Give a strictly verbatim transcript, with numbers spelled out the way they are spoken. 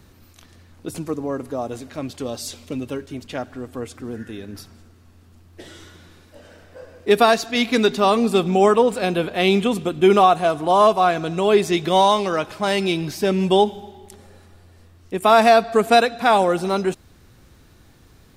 Listen for the word of God as it comes to us from the thirteenth chapter of First Corinthians. If I speak in the tongues of mortals and of angels, but do not have love, I am a noisy gong or a clanging cymbal. If I have prophetic powers and understanding,